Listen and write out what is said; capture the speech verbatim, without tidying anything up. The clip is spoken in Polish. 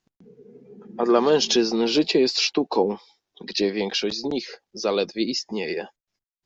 A dla mężczyzn życie jest sztuką, gdzie większość z nich zaledwie istnieje